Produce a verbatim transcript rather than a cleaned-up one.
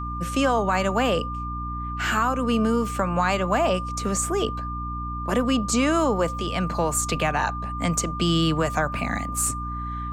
feel wide awake. How do we move from wide awake to asleep? What do we do with the impulse to get up and to be with our parents?